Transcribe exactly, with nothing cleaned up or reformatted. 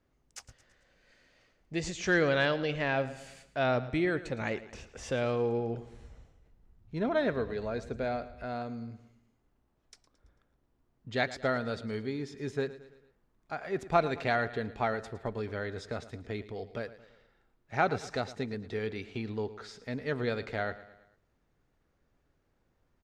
This is true, and I only have uh, beer tonight, so... You know what I never realized about um, Jack Sparrow in those movies is that uh, it's part of the character, and pirates were probably very disgusting people, but how disgusting and dirty he looks, and every other character.